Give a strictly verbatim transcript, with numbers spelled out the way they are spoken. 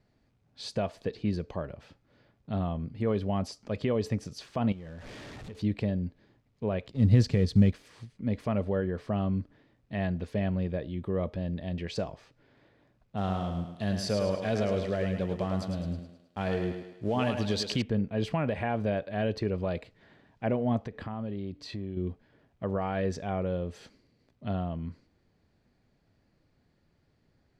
stuff that he's a part of. Um, he always wants, like, he always thinks it's funnier if you can, like in his case, make, make fun of where you're from and the family that you grew up in and yourself. Um, and, and so, so as I was writing Double Bondsman, I wanted to just keep in, I just wanted to have that attitude of like, I don't want the comedy to arise out of, um,